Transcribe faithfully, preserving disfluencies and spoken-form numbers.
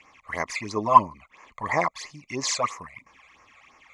Perhaps he is alone. Perhaps he is suffering.